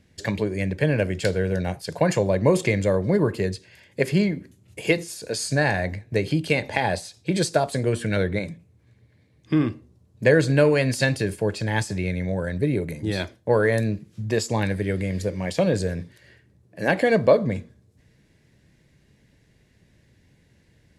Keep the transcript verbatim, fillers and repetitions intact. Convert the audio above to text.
completely independent of each other. They're not sequential like most games are when we were kids. If he hits a snag that he can't pass, he just stops and goes to another game. Hmm. There's no incentive for tenacity anymore in video games. Yeah. Or in this line of video games that my son is in. And that kind of bugged me.